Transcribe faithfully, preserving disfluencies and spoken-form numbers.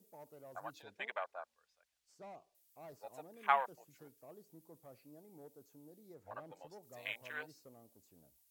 want you to think about that for a second. That's a powerful truth. One of the most dangerous